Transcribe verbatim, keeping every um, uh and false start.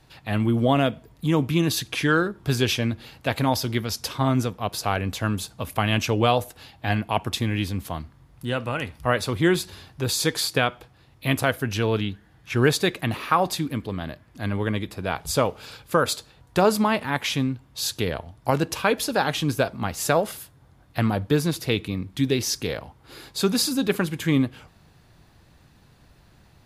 And we want to, you know, be in a secure position that can also give us tons of upside in terms of financial wealth and opportunities and fun. Yeah, buddy. All right, so here's the six-step anti-fragility heuristic and how to implement it. And we're going to get to that. So first, does my action scale? Are the types of actions that myself and my business taking, do they scale? So this is the difference between